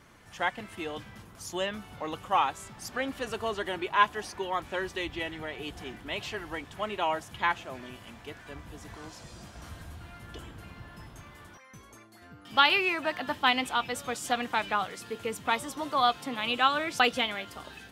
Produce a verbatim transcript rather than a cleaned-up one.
track and field, swim, or lacrosse. Spring physicals are going to be after school on Thursday, January eighteenth. Make sure to bring twenty dollars cash only and get them physicals done. Buy your yearbook at the finance office for seventy-five dollars because prices will go up to ninety dollars by January twelfth.